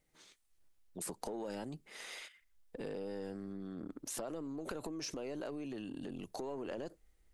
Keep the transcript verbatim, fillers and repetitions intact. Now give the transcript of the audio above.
وفي القوة يعني. أم، فأنا ممكن أكون مش ميال قوي لل- للقوة والآلات،